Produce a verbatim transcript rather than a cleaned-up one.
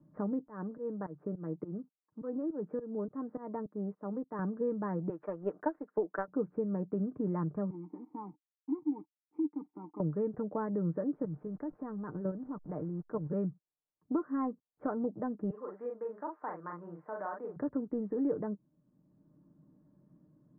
sáu mươi tám game bài trên máy tính. Với những người chơi muốn tham gia đăng ký sáu mươi tám game bài để trải nghiệm các dịch vụ cá cược trên máy tính thì làm theo hướng dẫn sau. Bước một. Truy cập vào cổng game thông qua đường dẫn chuẩn trên các trang mạng lớn hoặc đại lý cổng game. Bước hai. Chọn mục đăng ký hội viên bên góc phải màn hình, sau đó điền các thông tin dữ liệu đăng ký.